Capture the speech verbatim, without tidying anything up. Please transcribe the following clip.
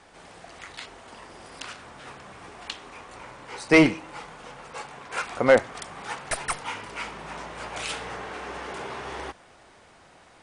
Steve, come here.